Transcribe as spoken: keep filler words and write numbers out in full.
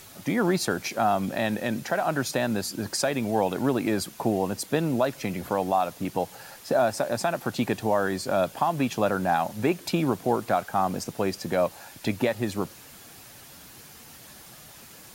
do your research um, and, and try to understand this exciting world. It really is cool, and it's been life-changing for a lot of people. Uh, sign up for Teeka Tiwari's uh, Palm Beach letter now. big t report dot com is the place to go to get his report.